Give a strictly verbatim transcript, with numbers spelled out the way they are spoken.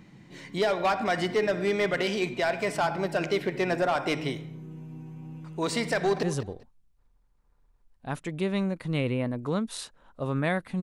ये अवगात मस्जिद नबवी में बड़े ही इख्तियार के साथ में चलते फिरते नजर आते थे। उसी सबूत Visible. After giving the Canadian a glimpse of American